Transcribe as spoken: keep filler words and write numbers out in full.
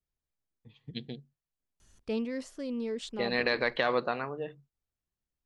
dangerously near Schnauber. Canada का क्या बताना मुझे?